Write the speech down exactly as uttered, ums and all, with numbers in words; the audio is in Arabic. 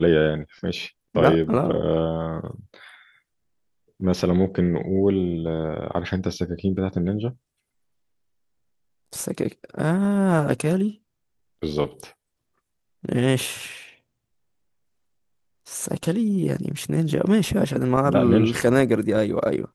ليا يعني. ماشي لا طيب. لا. آه مثلا ممكن نقول، آه عارف انت السكاكين بتاعت النينجا؟ سكك اه اكالي. بالظبط. ماشي. بس اكالي يعني مش نينجا، ماشي عشان مع لا نينجا. الخناجر دي، ايوه ايوه.